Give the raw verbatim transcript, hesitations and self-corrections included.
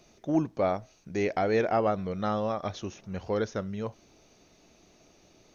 culpa de haber abandonado a, a sus mejores amigos